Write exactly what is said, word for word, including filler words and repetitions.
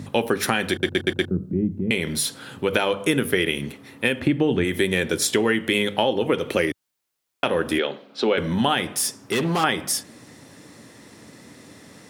or for trying to big games without innovating, and people leaving and the story being all over the place. That ordeal. So it might, it might